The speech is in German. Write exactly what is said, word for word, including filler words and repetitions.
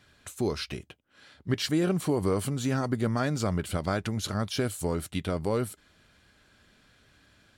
vorsteht. Mit schweren Vorwürfen, sie habe gemeinsam mit Verwaltungsratschef Wolf-Dieter Wolf